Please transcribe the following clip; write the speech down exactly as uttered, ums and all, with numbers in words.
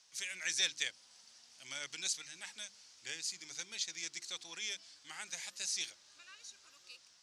في انعزال تام. اما بالنسبه لنا احنا لا يا سيدي ما ثماش، هذه ديكتاتوريه ما عندها حتى صيغه.